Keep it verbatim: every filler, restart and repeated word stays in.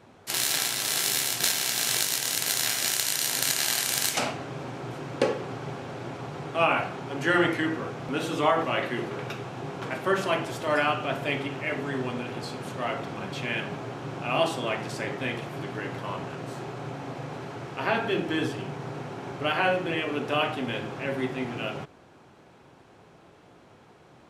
Hi, I'm Jeremy Cooper, and this is Art by Cooper. I'd first like to start out by thanking everyone that has subscribed to my channel. I'd also like to say thank you for the great comments. I have been busy, but I haven't been able to document everything that I've